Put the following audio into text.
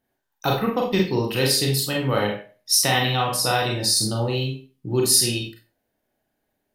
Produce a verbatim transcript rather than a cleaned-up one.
A group of people dressed in swimwear standing outside in a snowy, woodsy